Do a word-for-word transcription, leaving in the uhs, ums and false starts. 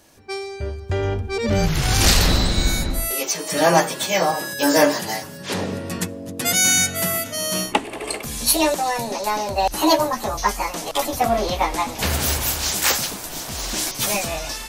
이게 참 드라마틱해요. 여자는 달라요. 칠 년 동안 만나는데 세네 번밖에 못 봤다는데 현실적으로 이해가 안 가는 거예요. 네네.